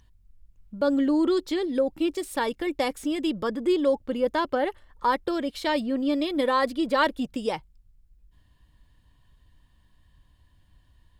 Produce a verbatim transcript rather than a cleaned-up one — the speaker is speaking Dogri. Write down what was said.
बंगलुरु च लोकें च साइकल टैक्सियें दी बधदी लोकप्रियता पर आटो रिक्शा यूनियनें नराजगी जाह्‌र कीती ऐ।